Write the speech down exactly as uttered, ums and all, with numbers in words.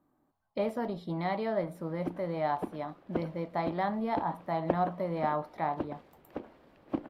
Es originario del sudeste de Asia, desde Tailandia hasta el norte de Australia.